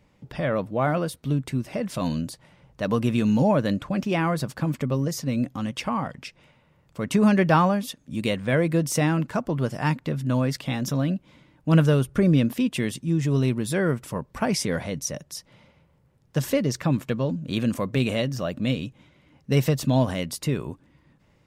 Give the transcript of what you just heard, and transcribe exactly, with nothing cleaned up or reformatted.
A pair of wireless Bluetooth headphones that will give you more than twenty hours of comfortable listening on a charge. For two hundred dollars, you get very good sound coupled with active noise canceling, one of those premium features usually reserved for pricier headsets. The fit is comfortable, even for big heads like me. They fit small heads, too.